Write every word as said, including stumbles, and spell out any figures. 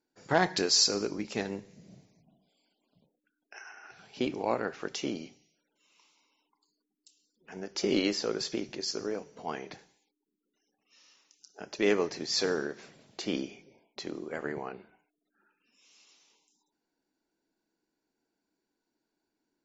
practice so that we can heat water for tea. And the tea, so to speak, is the real point. Uh, to be able to serve tea to everyone.